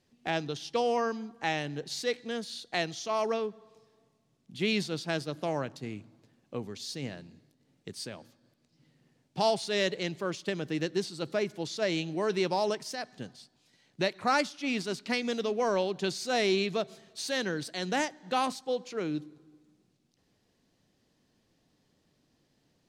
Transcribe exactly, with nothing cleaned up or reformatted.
and the storm and sickness and sorrow, Jesus has authority over sin itself. Paul said in First Timothy that this is a faithful saying worthy of all acceptance, that Christ Jesus came into the world to save sinners. And that gospel truth